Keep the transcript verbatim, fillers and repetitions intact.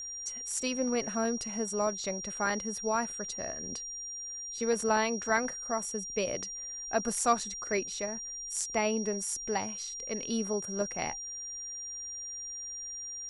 Stephen went home to his lodging to find his wife returned. She was lying drunk across his bed, a besotted creature, stained and splashed and evil to look at.